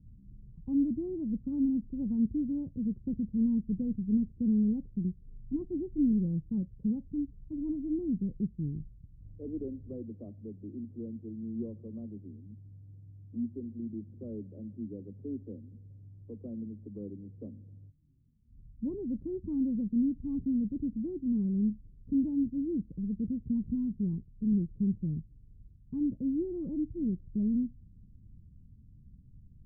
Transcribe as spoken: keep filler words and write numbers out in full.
On the day that the Prime Minister of Antigua is expected to announce the date of the next general election, an opposition leader cites corruption as one of the major issues. Evidenced by the fact that the influential New Yorker magazine recently described Antigua as a playpen for Prime Minister Burdon's son. One of the co-founders of the new party in the British Virgin Islands condemns the use of the British Nationality Act in his country. And a Euro M P explains